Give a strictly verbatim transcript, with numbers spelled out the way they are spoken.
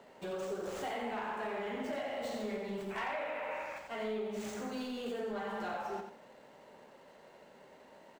So setting back down into it, pushing your knees out, and then you squeeze and lift up. So